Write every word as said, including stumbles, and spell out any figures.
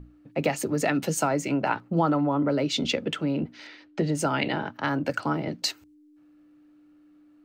I guess it was emphasizing that one-on-one relationship between the designer and the client.